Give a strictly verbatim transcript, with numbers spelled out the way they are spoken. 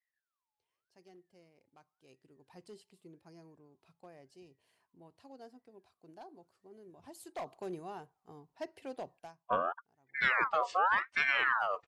자기한테 맞게 그리고 발전시킬 수 있는 방향으로 바꿔야지 뭐 타고난 성격을 바꾼다? 뭐 그거는 뭐 할 수도 없거니와 어, 할 필요도 없다라고 생각하시